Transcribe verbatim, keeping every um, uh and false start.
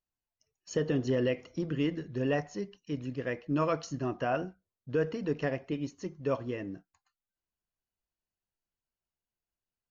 C'est un dialecte hybride de l'attique et du grec nord-occidental, doté de caractéristiques doriennes.